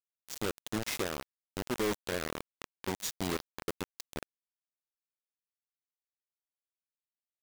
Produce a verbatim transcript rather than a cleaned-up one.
Slip two shell, into those barrels, don't steal.